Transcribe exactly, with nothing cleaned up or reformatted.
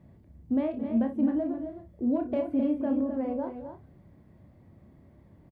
मैं बस मतलब वो टेस्ट सीरीज का ग्रुप रहेगा